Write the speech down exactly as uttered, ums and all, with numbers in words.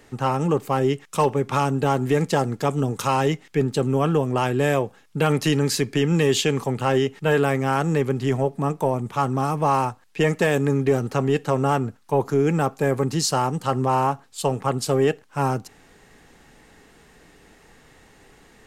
ทางรถไฟเข้าไปผ่านด่านเวียงจันทน์กับหนองคายเป็นจำนวนหลวงหลายแล้วดังที่หนังสือพิมพ์ Nation ของไทยได้รายงานในวันที่หกมังกรผ่านมาว่าเพียงแต่หนึ่งเดือนทมิตรเท่านั้นก็คือนับแต่วันที่สามธันวาคมสองพันยี่สิบเอ็ดหา